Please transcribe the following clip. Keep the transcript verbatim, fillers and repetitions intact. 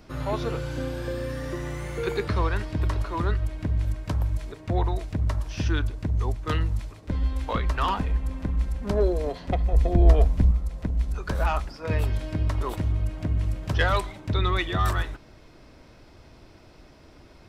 Positive. Put the code in, put the code in. The portal should open by now. Whoa, look at that thing. Yo, Gerald, don't know where you are right now.